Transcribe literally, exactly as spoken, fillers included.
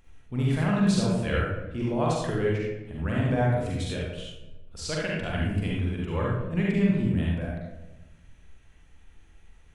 When he found himself there, he lost courage and ran back a few steps. A second time he came to the door, and again he ran back.